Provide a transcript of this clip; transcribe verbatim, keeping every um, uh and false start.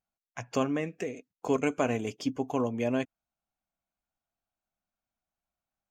Actualmente corre para el equipo colombiano de